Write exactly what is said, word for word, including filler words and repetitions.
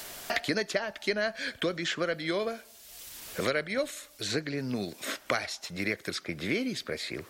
Тяпкина, Тяпкина, то бишь Воробьева. Воробьев заглянул в пасть директорской двери и спросил: